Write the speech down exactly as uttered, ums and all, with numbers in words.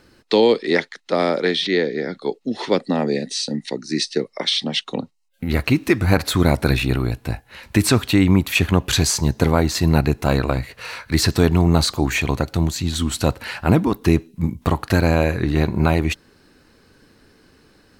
to, jak ta režie je jako úchvatná věc, jsem fakt zjistil až na škole. Jaký typ herců rád režírujete? Ty, co chtějí mít všechno přesně, trvají si na detailech. Když se to jednou naskoušelo, tak to musí zůstat. A nebo ty, pro které je na jevišti?